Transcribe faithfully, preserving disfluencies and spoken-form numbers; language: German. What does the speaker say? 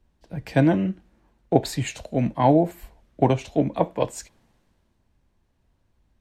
Erkennen, ob sie stromauf- oder stromabwärts geht.